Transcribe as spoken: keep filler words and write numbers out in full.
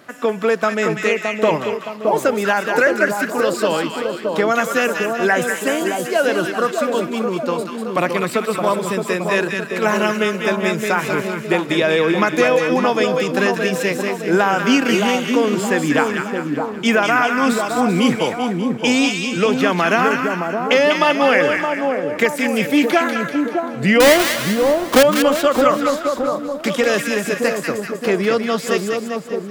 completamente todo. Vamos a mirar tres versículos hoy que van a ser la esencia de los próximos minutos para que nosotros podamos entender claramente el mensaje del día de hoy. Mateo uno veintitrés dice: la Virgen concebirá y dará a luz un hijo y lo llamará Emmanuel, que significa Dios con nosotros. ¿Qué quiere decir ese texto? Que Dios nos